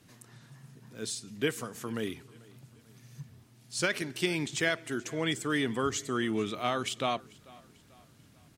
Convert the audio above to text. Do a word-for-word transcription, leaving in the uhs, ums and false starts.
That's different for me. Second Kings chapter twenty-three and verse three was our stop